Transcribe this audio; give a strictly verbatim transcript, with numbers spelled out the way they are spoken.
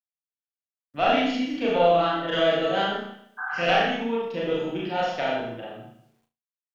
ولی چیزی که واقعا ارائه دادن ترندی بود که به خوبی کسب کرده بودن.